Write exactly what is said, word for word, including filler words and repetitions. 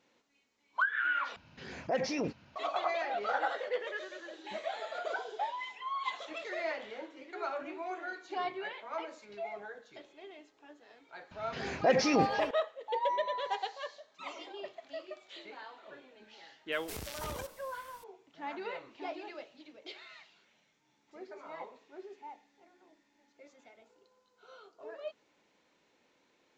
Achoo! Stick your hand in. Take him out. He won't hurt you. Can I do it? I promise you he won't hurt you. It's Nana's present. I promise you. Achoo! Maybe, maybe it's too loud for him in here. Yeah. Well, let's go out. Can I do it? Can yeah, you do it? You do it. Where's his head? Where's his head? I don't know. There's his head. I see it. Oh my.